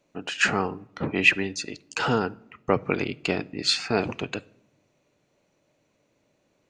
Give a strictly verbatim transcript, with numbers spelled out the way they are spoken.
the trunk, which means it can't properly get itself to the